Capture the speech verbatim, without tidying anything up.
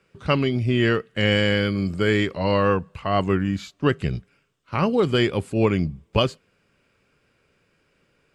coming here and they are poverty stricken. How are they affording bus?